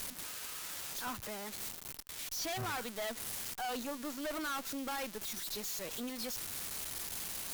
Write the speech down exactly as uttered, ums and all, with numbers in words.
Ah be. Şey var bir de, e, Yıldızların Altındaydı Türkçesi, İngilizcesi